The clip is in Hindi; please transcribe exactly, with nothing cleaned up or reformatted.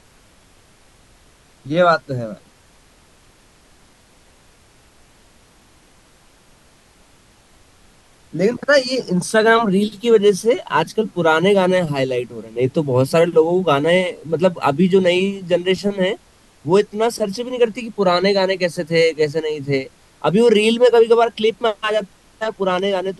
ये बात तो है भाई। लेकिन पता है ये इंस्टाग्राम रील की वजह से आजकल पुराने गाने हाईलाइट हो रहे हैं, नहीं तो बहुत सारे लोगों को गाने, मतलब अभी जो नई जनरेशन है वो इतना सर्च भी नहीं करती कि पुराने गाने कैसे थे कैसे नहीं थे। अभी वो रील में कभी कभार क्लिप में आ जाता है पुराने गाने,